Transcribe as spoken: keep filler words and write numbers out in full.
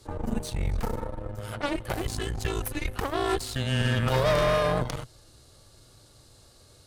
不寂寞，爱太深就最怕失落。